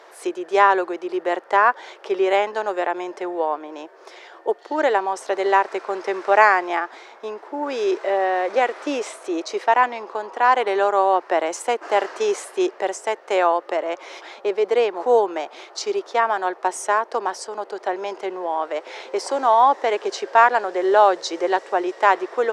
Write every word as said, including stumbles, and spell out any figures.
di dialogo e di libertà che li rendono veramente uomini. Oppure la mostra dell'arte contemporanea, in cui eh, gli artisti ci faranno incontrare le loro opere, sette artisti per sette opere, e vedremo come ci richiamano al passato ma sono totalmente nuove e sono opere che ci parlano dell'oggi, dell'attualità, di quello